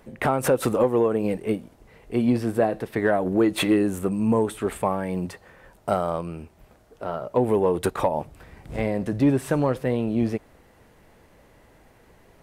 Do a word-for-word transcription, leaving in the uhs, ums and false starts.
concepts with overloading, it, it, it uses that to figure out which is the most refined um, uh, overload to call. And to do the similar thing using